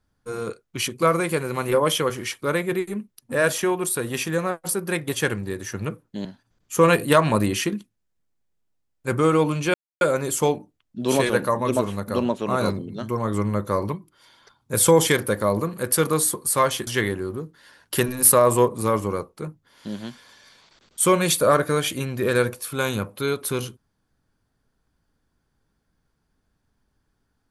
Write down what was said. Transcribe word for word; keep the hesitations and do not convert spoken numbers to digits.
Ee, ışıklardayken dedim hani yavaş yavaş ışıklara gireyim. Eğer şey olursa yeşil yanarsa direkt geçerim diye düşündüm. Hı. Sonra yanmadı yeşil. E böyle olunca hani sol Durmak şeyde zorunda. kalmak Durmak, zorunda kaldım. durmak zorunda kaldım bir de. Aynen durmak zorunda kaldım. E, sol şeritte kaldım. E, tır da so- sağ şeride geliyordu. Kendini sağa zor, zar zor attı. Hı hı. Sonra işte arkadaş indi el hareketi falan yaptı. Tır